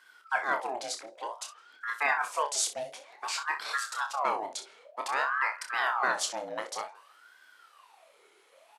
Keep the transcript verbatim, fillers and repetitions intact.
I heard all this complaint. Very afraid to speak, I shall not hesitate a moment, but will act my words for the matter.